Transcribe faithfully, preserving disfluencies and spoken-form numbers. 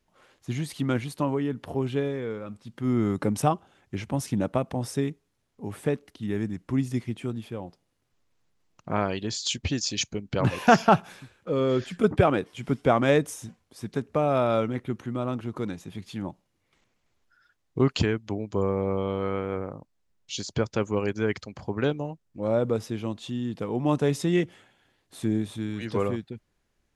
C'est juste qu'il m'a juste envoyé le projet euh, un petit peu euh, comme ça, et je pense qu'il n'a pas pensé au fait qu'il y avait des polices d'écriture différentes. Ah, il est stupide, si je peux me permettre. Euh, tu peux te permettre, tu peux te permettre. C'est c'est peut-être pas le mec le plus malin que je connaisse, effectivement. Ok, bon, bah, j'espère t'avoir aidé avec ton problème, hein. Ouais, bah c'est gentil. T'as- Au moins, t'as essayé. C'est, c'est, Oui, t'as voilà. fait,